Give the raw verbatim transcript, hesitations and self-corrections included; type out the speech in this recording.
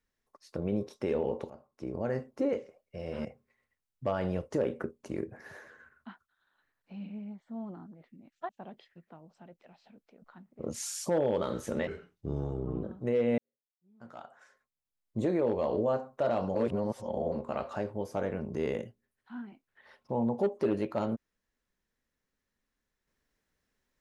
ちょっと見に来てよとかって言われて、えー、場合によっては行くっていう。あ、へえ、そうなんですね。だから聞く歌をされてらっしゃるっていう感じです。そうなんですよね。うん、で、なんか、授業が終わったらもう今のオンから解放されるんで、はい、その残ってる時間